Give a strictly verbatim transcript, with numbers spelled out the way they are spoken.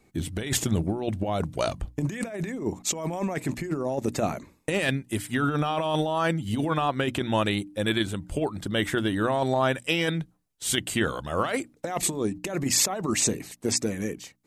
is based in the World Wide Web. Indeed I do. So I'm on my computer all the time. And if you're not online, you're not making money, and it is important to make sure that you're online and secure. Am I right? Absolutely. Got to be cyber safe this day and age.